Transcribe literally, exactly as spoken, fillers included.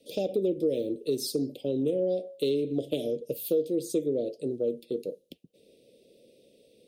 popular brand is some Panera A Mild, a filter cigarette in white paper.